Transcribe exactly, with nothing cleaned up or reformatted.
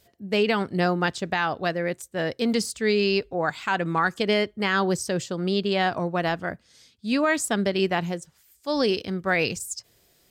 they don't know much about whether it's the industry or how to market it now with social media or whatever. You are somebody that has fully embraced